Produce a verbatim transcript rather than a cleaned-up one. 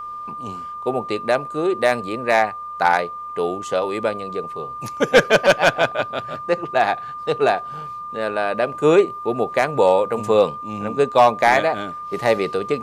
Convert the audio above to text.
ừ. của một tiệc đám cưới đang diễn ra tại trụ sở Ủy ban Nhân dân phường. tức là tức là là đám cưới của một cán bộ trong phường, ừ. đám cưới con cái đó, ừ. thì thay vì tổ chức